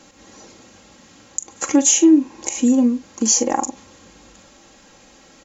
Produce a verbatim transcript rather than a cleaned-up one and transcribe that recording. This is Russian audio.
включи фильм и сериал